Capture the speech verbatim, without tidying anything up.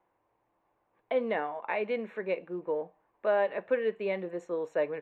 And no, I didn't forget Google, but I put it at the end of this little segment